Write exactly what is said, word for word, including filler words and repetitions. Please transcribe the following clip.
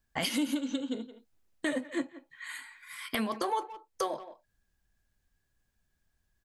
はい。え、もともと、